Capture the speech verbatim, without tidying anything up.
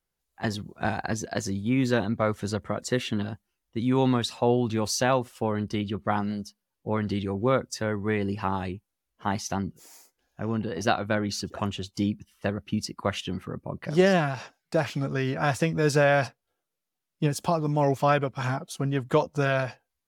as uh, as as a user and both as a practitioner, that you almost hold yourself or indeed your brand or indeed your work to a really high high standard. I wonder, is that a very subconscious, deep, therapeutic question for a podcast? Yeah, definitely. I think there's a, you know, it's part of the moral fiber perhaps when you've got the